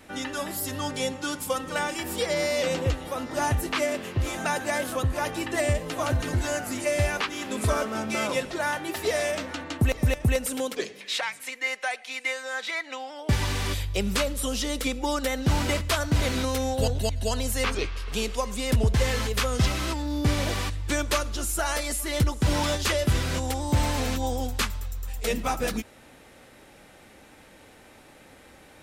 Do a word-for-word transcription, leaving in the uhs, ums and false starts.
Dis nous si nous gain doute, faut clarifier, faut pratiquer, qui bagage faut quitter, faut nous grandir et avenir nous faut nous gagner le planifier. Plein de montrer chaque petit détail qui dérange nous. Et m'vient songer qui bonne nous dépend de nous. Qu'on est vrai, gain trois vieux modèles devant nous. Peu importe je sais, c'est nous courager nous. Et n'pas perdre.